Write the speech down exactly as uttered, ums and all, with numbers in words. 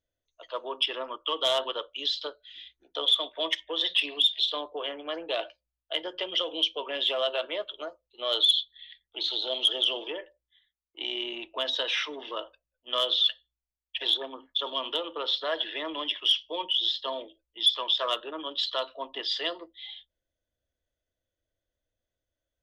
acabou tirando toda a água da pista. Então, são pontos positivos que estão ocorrendo em Maringá. Ainda temos alguns problemas de alagamento, né, que nós precisamos resolver. E com essa chuva, nós estamos andando para a cidade, vendo onde que os pontos estão, estão se alagando, onde está acontecendo.